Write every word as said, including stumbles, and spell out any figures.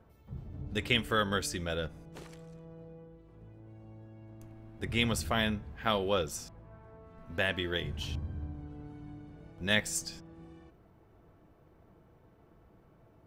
They came for a Mercy meta. The game was fine how it was. Babby Rage. Next.